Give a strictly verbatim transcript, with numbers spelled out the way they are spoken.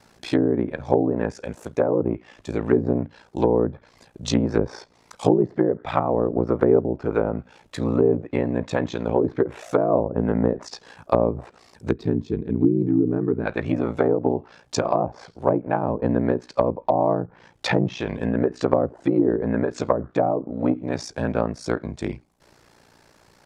purity and holiness and fidelity to the risen Lord Jesus. Holy Spirit power was available to them to live in the tension. The Holy Spirit fell in the midst of the tension. And we need to remember that, that he's available to us right now in the midst of our tension, in the midst of our fear, in the midst of our doubt, weakness, and uncertainty.